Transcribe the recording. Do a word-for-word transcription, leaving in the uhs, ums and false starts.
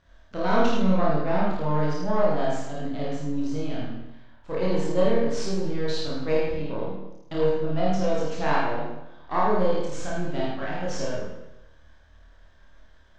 The lounge room on the ground floor is more or less of an Edison museum, for it is littered with souvenirs from great people, and with mementos of travel, all related to some event or episode.